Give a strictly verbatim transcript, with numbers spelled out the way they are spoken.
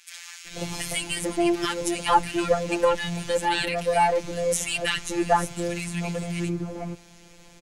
The thing is, when it comes to young people, we got into this radical, three matches, nobody's really doing anything.